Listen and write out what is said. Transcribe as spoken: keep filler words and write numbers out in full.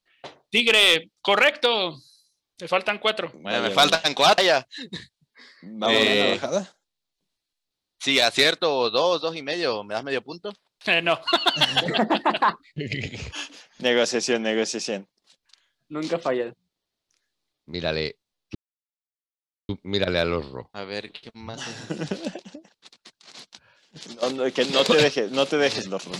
Tigre, correcto. Me faltan cuatro. Bueno, me faltan cuatro ya. ¿Vamos eh, a la bajada? Sí, acierto dos, dos y medio. ¿Me das medio punto? Eh, no. Negociación, negociación. Nunca fallas. Mírale. Mírale al horro. A ver, ¿qué más? No, no, que no te dejes, no te dejes, Lofro.